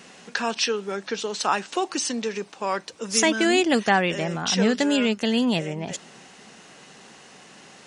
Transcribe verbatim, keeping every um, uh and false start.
cultural workers also. I focus in the report women. စိုက်ပျိုးရေးလုပ်သားတွေထဲမှာအမျိုးသမီးတွေကလေးငယ်တွေနဲ့